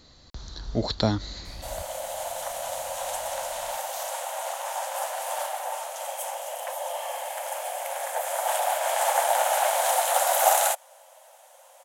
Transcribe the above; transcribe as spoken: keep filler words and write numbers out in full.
ухта